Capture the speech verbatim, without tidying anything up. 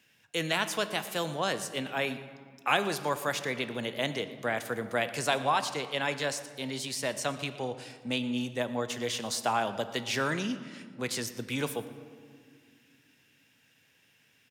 And that's what that film was. And I I was more frustrated when it ended, Bradford and Brett, because I watched it and I just, and as you said, some people may need that more traditional style, but the journey, which is the beautiful